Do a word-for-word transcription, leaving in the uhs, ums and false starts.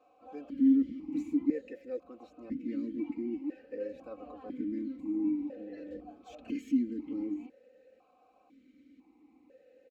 perceber que afinal de contas tinha aqui algo que eh, estava completamente eh, esquecida quase.